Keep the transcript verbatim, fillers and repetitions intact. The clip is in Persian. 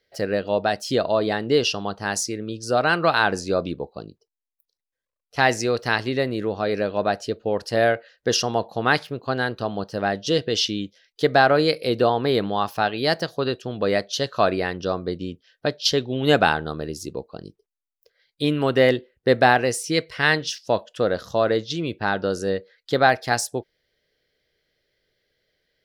رقابتی آینده شما تأثیر میگذارن را ارزیابی بکنید. تجزیه و تحلیل نیروهای رقابتی پورتر به شما کمک میکنن تا متوجه بشید که برای ادامه موفقیت خودتون باید چه کاری انجام بدید و چگونه برنامه ریزی بکنید. این مدل به بررسی پنج فاکتور خارجی میپردازه که بر کسب و